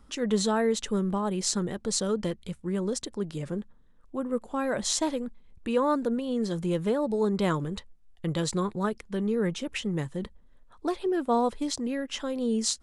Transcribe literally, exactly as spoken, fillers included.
Your desires to embody some episode that, if realistically given, would require a setting beyond the means of the available endowment, and does not like the Near Egyptian method, let him evolve his Near Chinese